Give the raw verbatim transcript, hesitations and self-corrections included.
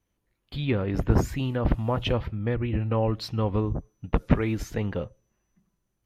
Kia is the scene of much of Marie Renaud's novel "The Praise Singer".